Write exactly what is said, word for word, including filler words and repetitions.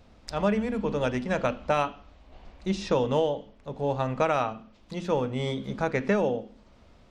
あまり見ることができなかったいっ章の後半からに章にかけてを